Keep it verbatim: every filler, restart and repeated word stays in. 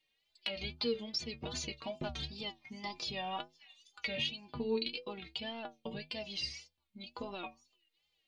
Elle est devancée par ses compatriotes Nadia Kravchenko et Olga Rukavishnikova.